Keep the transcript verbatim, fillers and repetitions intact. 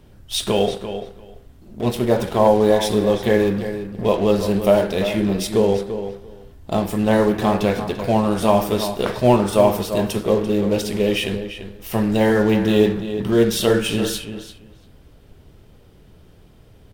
skull. Once we got the call, we actually located what was in fact a human skull. Um, from there, we contacted the coroner's office. The coroner's office then took over the investigation. From there, we did grid searches